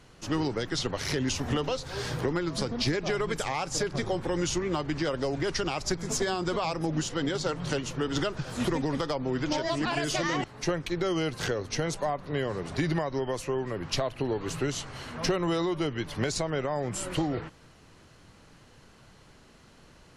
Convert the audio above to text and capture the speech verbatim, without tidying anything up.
გულობა ეკისრება ხელისუფლებას, რომელსაც ჯერჯერობით არც ერთი კომპრომისული ნაბიჯი არ გაუგია, ჩვენ არც ერთი წინააღმდება არ მოგვისმენია საერთოდ ხელისუფლებისგან, თუ როგორ უნდა გამოვიდეთ შექმნილი კრიზისიდან. ჩვენ კიდევ ერთხელ ჩვენს პარტნიორებს დიდ მადლობას ვეუბნებით ჩართულობისთვის. ჩვენ ველოდებით მესამე რაუნდს თუ